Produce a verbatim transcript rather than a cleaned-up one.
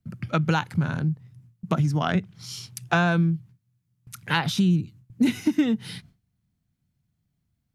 a black man, but he's white, um, actually